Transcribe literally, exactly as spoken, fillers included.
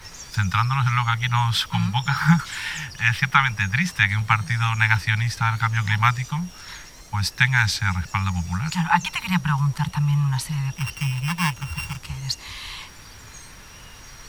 Centrándonos en lo que aquí nos convoca, es ciertamente triste que un partido negacionista del cambio climático pues tenga ese respaldo popular. Claro, aquí te quería preguntar también una serie de cuestiones, ¿no? Como profesor que eres.